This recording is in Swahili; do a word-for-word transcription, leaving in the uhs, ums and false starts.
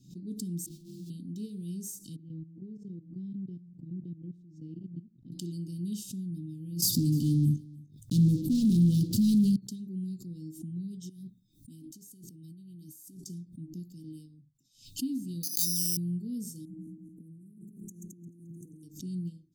Yoweri Museveni ndiye rais aliyeongoza Uganda kwa muda mrefu zaidi akilinganishwa na marais wengine. Amekuwa mamlakani tangu mwaka wa elfu moja mia tisa themanini na sita mpaka leo. Hivyo ameongoza